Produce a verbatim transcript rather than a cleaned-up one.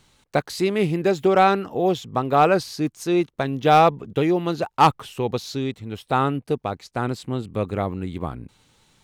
تقسیٖم ہِندس دوران اوس بنگالس سۭتۍ سۭتۍ پنجاب دۄیو منٛزٕ اکھ صوبس سۭتۍ ہندوستان تہٕ پٲکستانس منٛز بٲگراونہٕ یِوان۔